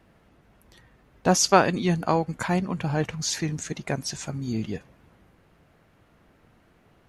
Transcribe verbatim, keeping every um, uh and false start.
Das war in ihren Augen kein Unterhaltungsfilm für die ganze Familie.